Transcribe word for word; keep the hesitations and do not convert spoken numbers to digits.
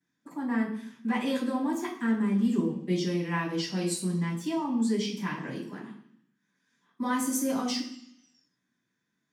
کنند و اقدامات عملی رو به جای روش‌های سنتی آموزشی طراحی کنند. مؤسسه آشوب